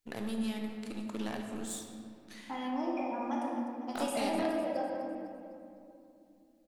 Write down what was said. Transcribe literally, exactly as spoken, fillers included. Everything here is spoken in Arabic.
يبقى مين يعني ممكن يكون لقى الفلوس؟ أنا ممكن عامة، انت اه اسألي يعني برضه في الإضافة.